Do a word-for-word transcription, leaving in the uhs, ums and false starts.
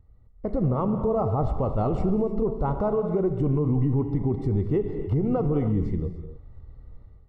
একটা নামকরা হাসপাতাল শুধুমাত্র টাকা রোজগারের জন্য রোগী ভর্তি করছে দেখে ঘেন্না ধরে গিয়েছিল।